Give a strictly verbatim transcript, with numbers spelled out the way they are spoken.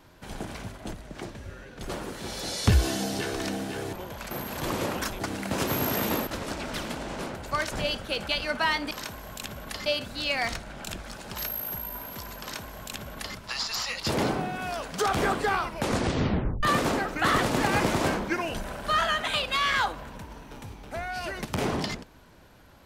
First aid kit, get your band-aid here. This is it. Drop your gun! Faster, faster! Follow me now!